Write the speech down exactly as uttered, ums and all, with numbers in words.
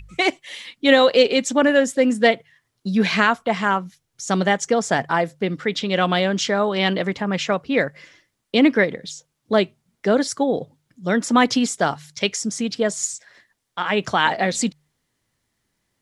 you know, it, it's one of those things that you have to have some of that skill set. I've been preaching it on my own show and every time I show up here. Integrators, like go to school, learn some I T stuff, take some C T S I class or C T